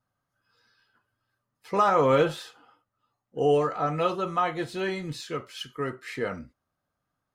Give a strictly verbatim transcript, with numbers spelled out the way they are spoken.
Flowers or another magazine subscription.